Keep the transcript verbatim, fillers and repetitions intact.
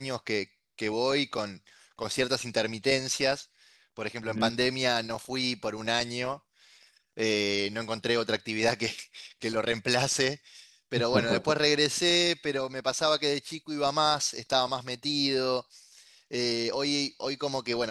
años que, que voy con, con ciertas intermitencias. Por ejemplo, en Ujú. pandemia no fui por un año, eh, no encontré otra actividad que, que lo reemplace. Pero bueno, después regresé, pero me pasaba que de chico iba más, estaba más metido. Eh, hoy, hoy como que, bueno,